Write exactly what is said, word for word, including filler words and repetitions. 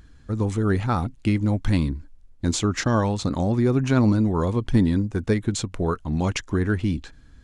though very hot, gave no pain, and Sir Charles and all the other gentlemen were of opinion that they could support a much greater heat.